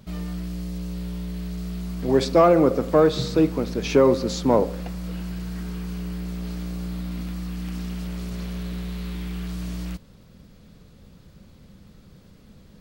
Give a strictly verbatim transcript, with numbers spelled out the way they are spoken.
We're starting with the first sequence that shows the smoke.